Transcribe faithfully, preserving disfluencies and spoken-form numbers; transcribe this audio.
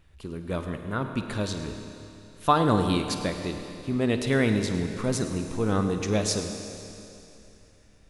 government, not because of it. Finally, he expected, humanitarianism would presently put on the dress of